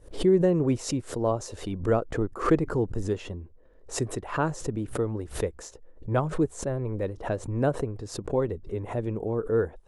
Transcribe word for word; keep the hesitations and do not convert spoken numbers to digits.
Here then we see philosophy brought to a critical position, since it has to be firmly fixed, notwithstanding that it has nothing to support it in heaven or earth.